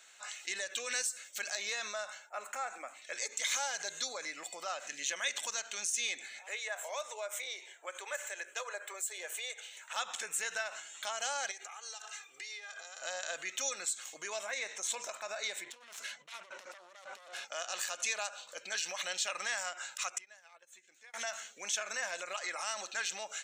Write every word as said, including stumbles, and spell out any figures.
إلى تونس في الأيام القادمة. الاتحاد الدولي للقضاة اللي جمعية قضاة التونسيين هي عضوة فيه وتمثل الدولة التونسية فيه، هبطت زادة قرار يتعلق بتونس وبوضعية السلطة القضائية في تونس بعد التطورات الخطيرة. تنجموا احنا نشرناها، حطيناها على السيت نتاعنا ونشرناها للرأي العام، وتنجموا